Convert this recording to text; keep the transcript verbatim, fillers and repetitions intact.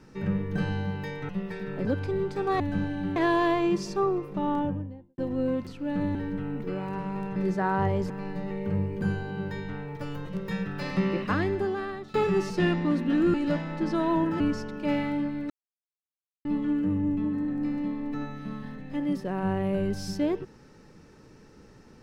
I looked into my eyes so far whenever the words ran dry. His eyes behind the lash and the circles blue, he looked as old East can. And his eyes said